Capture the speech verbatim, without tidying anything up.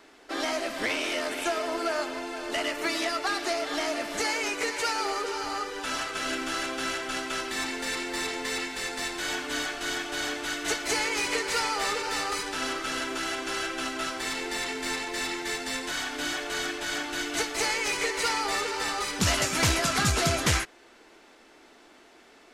Let it free your soul up. Let it free your body. Let it take control. To take control. To take control. Let it free your body.